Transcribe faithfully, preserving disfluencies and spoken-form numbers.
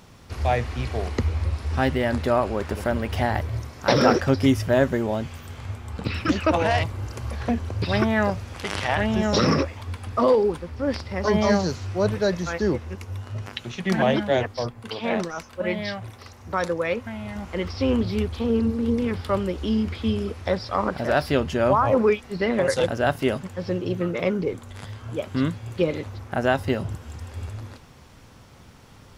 five people. Hi there, I'm Dartwood, the friendly cat. I've got cookies for everyone. Oh, hey. Wow. The cat wow. Oh, the first test. Oh, Jesus, what did I just do? We should do Minecraft parkour. The camera footage, by the way. And it seems you came here from the E P S R test. How's that feel, Joe? Why were you there? How's that feel? It hasn't even ended yet. Hmm? Get it. How's that feel?